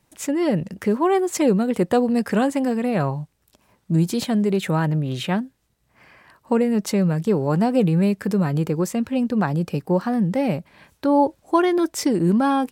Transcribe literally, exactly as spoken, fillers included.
저는 그 홀앤오츠의 음악을 듣다 보면 그런 생각을 해요. 뮤지션들이 좋아하는 뮤지션? 홀앤오츠의 음악이 워낙에 리메이크도 많이 되고 샘플링도 많이 되고 하는데 또 홀앤오츠 음악